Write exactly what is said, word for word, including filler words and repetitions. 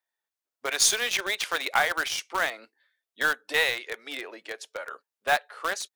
But as soon as you reach for the Irish Spring, your day immediately gets better. That crisp,